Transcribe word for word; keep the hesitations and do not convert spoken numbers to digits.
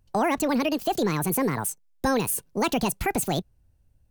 Or up to one hundred fifty miles on some models. Bonus, Lectric has purposefully